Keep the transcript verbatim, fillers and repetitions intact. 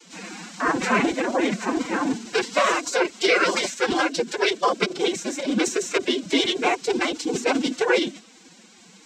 I'm trying to get away from him. The facts are eerily similar to three open cases in Mississippi dating back to nineteen seventy-three.